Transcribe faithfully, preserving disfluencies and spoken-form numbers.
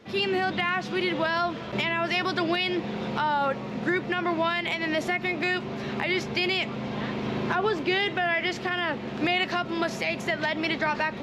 King of the Hill Dash, we did well, and I was able to win uh, group number one, and then the second group, I just didn't, I was good, but I just kind of made a couple mistakes that led me to drop back.